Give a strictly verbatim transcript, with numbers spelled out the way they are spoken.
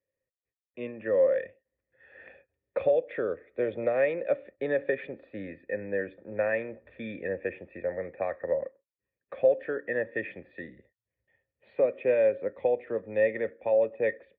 Enjoy. Culture. There's nine inefficiencies, and there's nine key inefficiencies I'm going to talk about. Culture inefficiency, such as a culture of negative politics,